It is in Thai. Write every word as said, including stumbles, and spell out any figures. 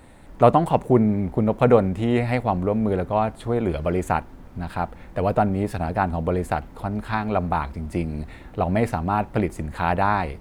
เราต้องขอบคุณคุณนพดลที่ให้ความร่วมมือแล้วก็ช่วยเหลือบริษัทนะครับแต่ว่าตอนนี้สถานการณ์ของบริษัทค่อนข้างลำบากจริงๆเราไม่สามารถผลิตสินค้าได้